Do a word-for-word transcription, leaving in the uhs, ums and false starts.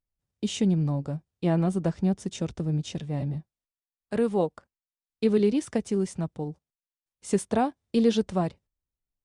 Еще немного, и она задохнется чертовыми червями. Рывок. И Валерий скатилась на пол. Сестра или же тварь?